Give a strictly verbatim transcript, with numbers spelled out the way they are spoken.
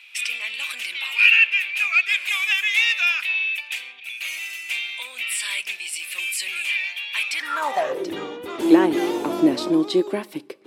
ist ihm ein Loch in den Bauch. Well, I didn't know, I didn't know that either. Und zeigen, wie sie funktionieren. I didn't know that. Gleich auf National Geographic.